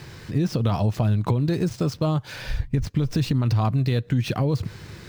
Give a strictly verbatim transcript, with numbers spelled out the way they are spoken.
ist oder auffallen konnte, ist, dass wir jetzt plötzlich jemand haben, der durchaus